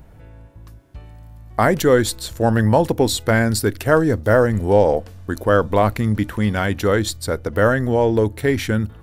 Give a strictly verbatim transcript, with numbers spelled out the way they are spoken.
I-joists forming multiple spans that carry a bearing wall require blocking between I-joists at the bearing wall location